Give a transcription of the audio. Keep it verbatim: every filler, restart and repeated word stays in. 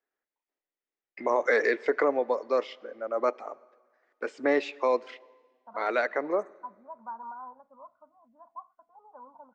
ما هو الفكرة ما بقدرش لأن أنا بتعب، بس ماشي حاضر. معلقة كاملة؟ هديلك بعد ما هقول لك الوصفة دي هديلك وصفة تاني لو أنت